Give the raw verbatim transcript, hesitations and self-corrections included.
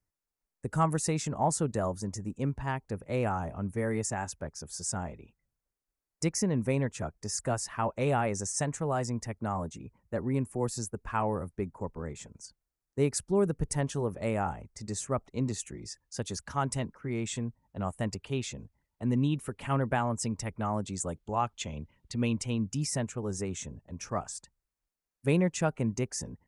The conversation also delves into the impact of A I on various aspects of society. Dixon and Vaynerchuk discuss how A I is a centralizing technology that reinforces the power of big corporations. They explore the potential of A I to disrupt industries such as content creation and authentication, and the need for counterbalancing technologies like blockchain to maintain decentralization and trust. Vaynerchuk and Dixon